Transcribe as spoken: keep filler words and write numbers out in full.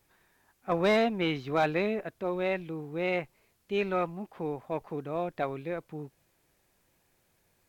เอาเวเมยัวเลยอตเวลูเวตีลอมุโคฮอคูดอตาวเลอปู